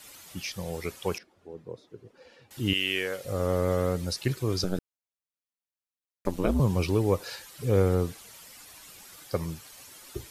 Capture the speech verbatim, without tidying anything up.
практичного вже точкового досвіду. І е, наскільки ви взагалі проблемою, можливо, е, там